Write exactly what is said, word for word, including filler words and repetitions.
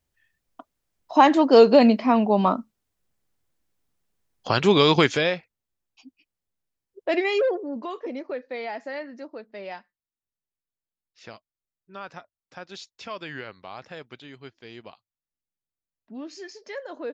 《还珠格格》你看过吗？《还珠格格》会飞？那里面有武功，肯定会飞呀、小燕子就会飞呀、小，那它它这是跳得远吧？它也不至于会飞吧？不是，是真的会